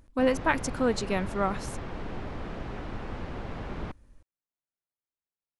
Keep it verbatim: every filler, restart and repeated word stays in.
Well, it's back to college again for us.